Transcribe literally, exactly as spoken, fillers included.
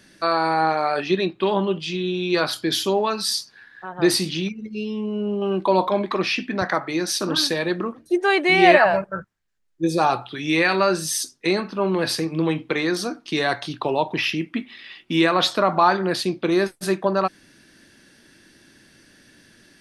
uh, gira em torno de as pessoas uhum. decidirem colocar um microchip na cabeça, no ah, cérebro. Que doideira! E ela, exato. E elas entram nessa, numa empresa, que é a que coloca o chip, e elas trabalham nessa empresa, e quando elas